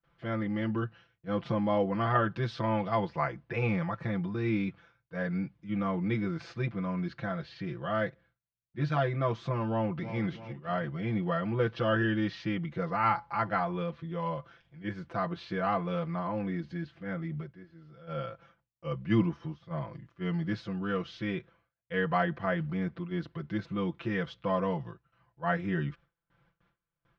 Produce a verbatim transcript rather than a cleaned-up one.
family member. You know what I'm talking about? When I heard this song, I was like, damn, I can't believe that, you know, niggas is sleeping on this kind of shit, right? This how you know something wrong with the wrong, industry, wrong. right? But anyway, I'm gonna let y'all hear this shit because I, I got love for y'all. And this is the type of shit I love. Not only is this family, but this is uh, a beautiful song. You feel me? This some real shit. Everybody probably been through this, but this little Kev start over right here. You